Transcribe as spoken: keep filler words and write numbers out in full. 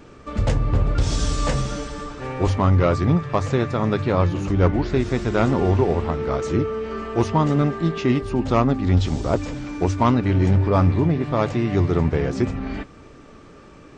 Osman Gazi'nin hasta yatağındaki arzusuyla Bursa'yı fetheden oğlu Orhan Gazi, Osmanlı'nın ilk şehit sultanı birinci Murat, Osmanlı Birliği'ni kuran Rumeli Fatihi Yıldırım Beyazıt,